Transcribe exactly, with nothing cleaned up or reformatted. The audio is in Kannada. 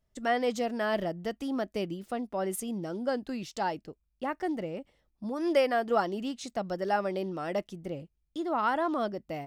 ಮ್ಯಾನೇಜರ್ನ ರದ್ದತಿ ಮತ್ತೆ ರೀಫಂಡ್ ಪಾಲಿಸಿ ನಂಗಂತೂ ಇಷ್ಟ ಆಯ್ತು, ಯಾಕಂದ್ರೆ ಮುಂದೇನಾದ್ರೂ ಅನಿರೀಕ್ಷಿತ ಬದ್ಲಾವಣೆನ್ ಮಾಡಕ್ಕಿದ್ರೆ ಇದು ಆರಾಮ ಆಗತ್ತೆ.